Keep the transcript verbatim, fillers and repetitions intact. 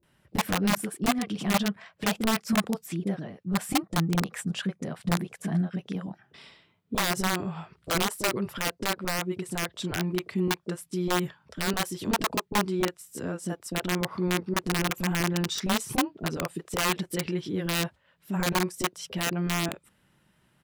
Bevor wir uns das inhaltlich anschauen, vielleicht einmal zum Prozedere. Was sind denn die nächsten Schritte auf dem Weg zu einer Regierung? Ja, also Donnerstag und Freitag war, wie gesagt, schon angekündigt, dass die dreiunddreißig Untergruppen, die jetzt äh, seit zwei, drei Wochen miteinander verhandeln, schließen, also offiziell tatsächlich ihre Verhandlungstätigkeit einmal